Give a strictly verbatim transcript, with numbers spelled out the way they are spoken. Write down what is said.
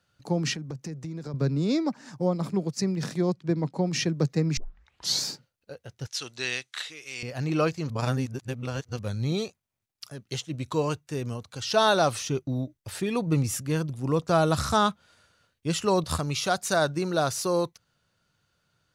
במקום של בתי דין רבניים, או אנחנו רוצים לחיות במקום של בתי משפט? אתה צודק, אני לא הייתי מדבר רבני, יש לי ביקורת מאוד קשה עליו, שהוא אפילו במסגרת גבולות ההלכה, יש לו עוד חמישה צעדים לעשות,